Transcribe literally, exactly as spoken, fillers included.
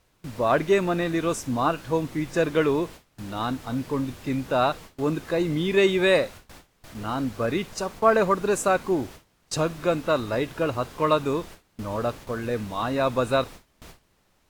ಬಾಡ್ಗೆ ಮನೇಲಿರೋ smart home ಫೀಚರ್ಗಳು ನಾನ್ ಅನ್ಕೊಂಡಿದ್ಕಿಂತ ಒಂದ್ ಕೈ ಮೀರೇ ಇವೆ. ನಾನ್ ಬರೀ ಚಪ್ಪಾಳೆ ಹೊಡೆದ್ರೆ ಸಾಕು, ಛಗ್ ಅಂತ ಲೈಟ್ಗಳ್ ಹತ್ಕೊಳ್ಳೋದು ನೋಡಕ್ಕೊಳ್ಳೆ ಮಾಯಾ ಬಜಾರ್.